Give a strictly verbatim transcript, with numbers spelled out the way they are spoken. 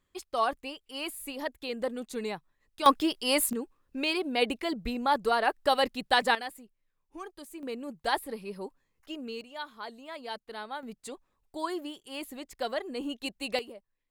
ਵਿਸ਼ੇਸ਼ ਤੌਰ 'ਤੇ ਇਸ ਸਿਹਤ ਕੇਂਦਰ ਨੂੰ ਚੁਣਿਆ ਕਿਉਂਕਿ ਇਸ ਨੂੰ ਮੇਰੇ ਮੈਡੀਕਲ ਬੀਮਾ ਦੁਆਰਾ ਕਵਰ ਕੀਤਾ ਜਾਣਾ ਸੀ। ਹੁਣ ਤੁਸੀਂ ਮੈਨੂੰ ਦੱਸ ਰਹੇ ਹੋ ਕੀ ਮੇਰੀਆਂ ਹਾਲੀਆ ਯਾਤਰਾਵਾਂ ਵਿੱਚੋਂ ਕੋਈ ਵੀ ਇਸ ਵਿੱਚ ਕਵਰ ਨਹੀਂ ਕੀਤੀ ਗਈ ਹੈ?